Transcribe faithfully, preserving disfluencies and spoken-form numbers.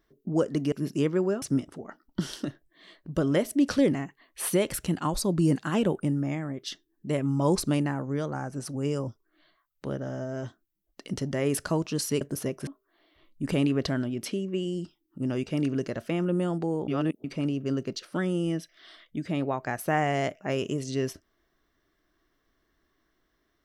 what the gift is everywhere it's meant for. But let's be clear now, sex can also be an idol in marriage that most may not realize as well. But uh, in today's culture, sex, the sex, you can't even turn on your T V. You know, you can't even look at a family member. You know, you can't even look at your friends. You can't walk outside. Like, it's just,